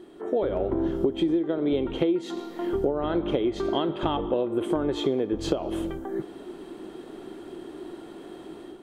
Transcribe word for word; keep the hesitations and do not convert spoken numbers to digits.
coil, which is either going to be encased or uncased on top of the furnace unit itself.